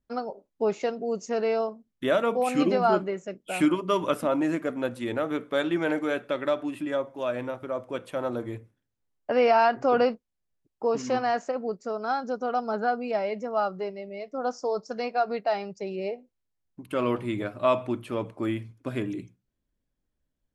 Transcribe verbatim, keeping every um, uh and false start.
Question पूछ रहे हो, यार अब कौन नहीं शुरू जवाब फिर दे सकता। शुरू तो आसानी से करना चाहिए ना, फिर पहले ही मैंने कोई तगड़ा पूछ लिया, आपको आए ना, फिर आपको अच्छा ना लगे। अरे यार थोड़े क्वेश्चन हम्म। ऐसे पूछो ना जो थोड़ा मजा भी आए जवाब देने में, थोड़ा सोचने का भी टाइम चाहिए। चलो ठीक है, आप पूछो अब कोई पहेली।